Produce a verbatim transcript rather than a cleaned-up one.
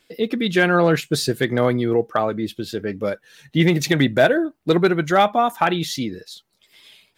It could be general or specific. Knowing you, it'll probably be specific. But do you think it's going to be better? A little bit of a drop off? How do you see this?